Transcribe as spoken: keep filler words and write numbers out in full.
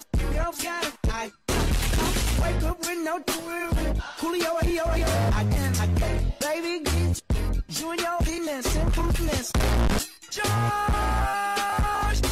You don't gotta I wake up with no thrill. Coolio, yo, yo, I can, I can. Baby, get you and your demons and compliments. Josh,